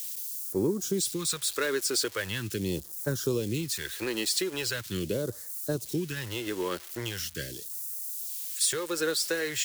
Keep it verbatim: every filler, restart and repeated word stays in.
Лучший способ справиться с оппонентами – ошеломить их, нанести внезапный удар, откуда они его не ждали. Все возрастающее